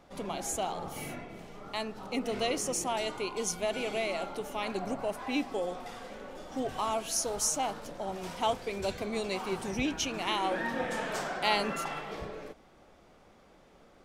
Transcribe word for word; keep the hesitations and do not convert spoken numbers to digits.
To myself. And in today's society, it's very rare to find a group of people who are so set on helping the community, to reaching out and